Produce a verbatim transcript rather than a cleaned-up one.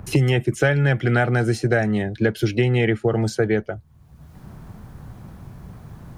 Неофициальное пленарное заседание для обсуждения реформы Совета.